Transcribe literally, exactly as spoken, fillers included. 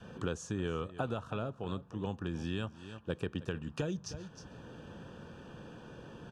Placé à Dakhla pour notre plus grand plaisir, la capitale du kite.